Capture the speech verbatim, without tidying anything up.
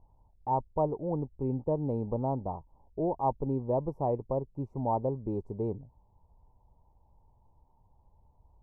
Apple हून printer नेईं बनांदा, ओह् अपनी वैबसाइट पर किश मॉडल बेचदे न।